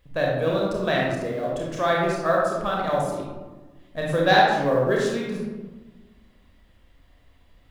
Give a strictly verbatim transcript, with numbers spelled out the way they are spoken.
that villain to Lansdale to try his arts upon Elsie, and for that you are richly